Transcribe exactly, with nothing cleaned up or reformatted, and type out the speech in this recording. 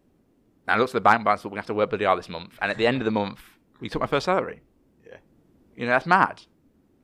And I looked at the bank balance, thought we're going to have to work bloody hard this month. And at the end of the month, we took my first salary. Yeah. You know, that's mad.